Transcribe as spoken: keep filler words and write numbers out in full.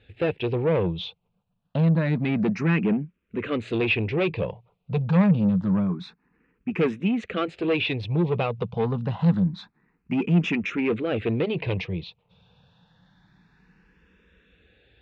theft of the rose. And I have made the dragon, the constellation Draco, the guardian of the rose, because these constellations move about the pole of the heavens, the ancient tree of life in many countries.